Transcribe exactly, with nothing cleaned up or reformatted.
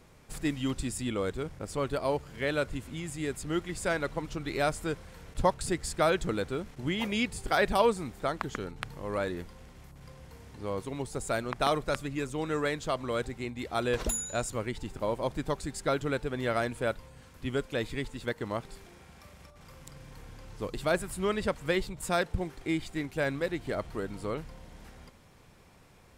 auf den U T C, Leute. Das sollte auch relativ easy jetzt möglich sein. Da kommt schon die erste Toxic Skull Toilette. We need dreitausend. Dankeschön. Alrighty. So, so muss das sein. Und dadurch, dass wir hier so eine Range haben, Leute, gehen die alle erstmal richtig drauf. Auch die Toxic Skull Toilette, wenn ihr reinfährt, die wird gleich richtig weggemacht. So, ich weiß jetzt nur nicht, ab welchem Zeitpunkt ich den kleinen Medic hier upgraden soll.